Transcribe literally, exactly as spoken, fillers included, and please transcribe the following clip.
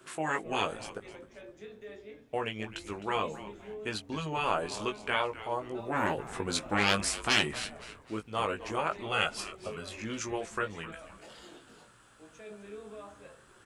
For it was that, pointing into the road, his blue eyes looked out upon the world from his bronze face, with not a jot less of his usual friendliness.